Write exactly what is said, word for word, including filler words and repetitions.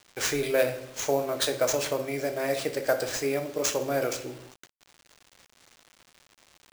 φίλε, φώναξε καθώς τον είδε να έρχεται κατευθείαν προς το μέρος του.